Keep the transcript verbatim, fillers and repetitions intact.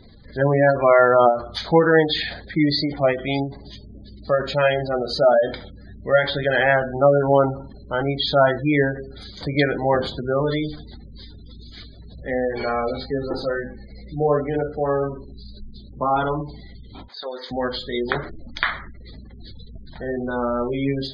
Then we have our uh, quarter inch P V C piping for our chines on the side. We're actually going to add another one on each side here to give it more stability. And uh, this gives us our more uniform bottom, so it's more stable. And uh, we use